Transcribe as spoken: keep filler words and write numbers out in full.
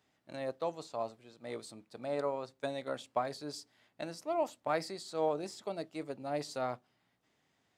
And the adobo sauce, which is made with some tomatoes, vinegar, spices. And it's a little spicy, so this is going to give it nice uh,